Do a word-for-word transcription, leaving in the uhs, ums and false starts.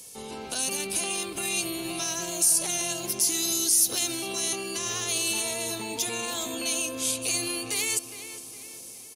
But I can't bring myself to swim when I am drowning in this